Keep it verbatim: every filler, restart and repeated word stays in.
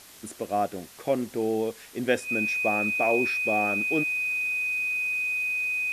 Beratung, Konto, Investmentsparen, Bausparen und